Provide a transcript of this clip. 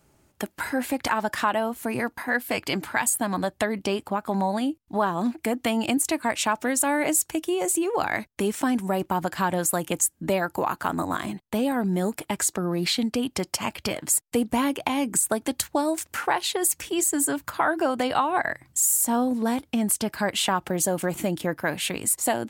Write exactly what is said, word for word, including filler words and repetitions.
The perfect avocado for your perfect impress them on the third date guacamole? Well, good thing Instacart shoppers are as picky as you are. They find ripe avocados like it's their guac on the line. They are milk expiration date detectives. They bag eggs like the twelve precious pieces of cargo they are. So let Instacart shoppers overthink your groceries so